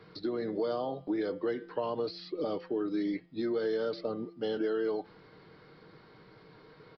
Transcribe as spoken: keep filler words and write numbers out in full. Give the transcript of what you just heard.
It's doing well. We have great promise uh, for the U A S, unmanned aerial